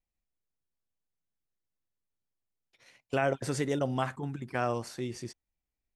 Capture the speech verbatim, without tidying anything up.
Claro, eso sería lo más complicado, sí, sí, sí.